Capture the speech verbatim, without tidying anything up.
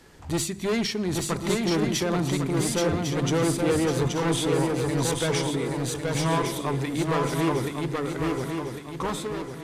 The situation is particularly challenging in certain majority areas of Kosovo, and especially north of the Ibar River.